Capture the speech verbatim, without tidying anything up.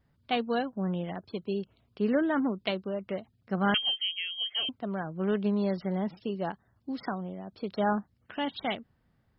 တိုက်ပွဲဝင်နေတာဖြစ်ပြီး ဒီလွတ်လပ်မှုတိုက်ပွဲအတွက် ကမ္ဘာသမ္မတ Volodymyr Zelenskyy ကဦးဆောင်နေတာဖြစ်ကြောင်း Khrushchev